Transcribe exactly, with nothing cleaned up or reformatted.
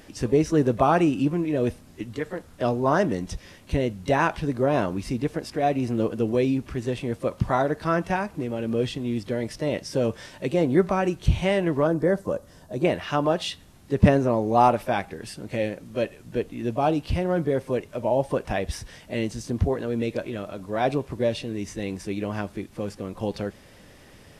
So basically the body, even you know with different alignment, can adapt to the ground. We see different strategies in the, the way you position your foot prior to contact and the amount of motion you use during stance. So again, your body can run barefoot. Again, how much depends on a lot of factors, okay? But but the body can run barefoot of all foot types, and it's just important that we make a, you know, a gradual progression of these things so you don't have folks going cold turkey.